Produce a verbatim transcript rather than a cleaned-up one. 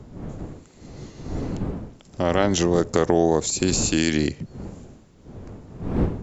оранжевая корова все серии